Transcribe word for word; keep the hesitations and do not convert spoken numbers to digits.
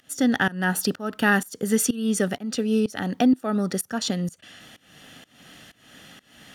Kristen and Nasty Podcast is a series of interviews and informal discussions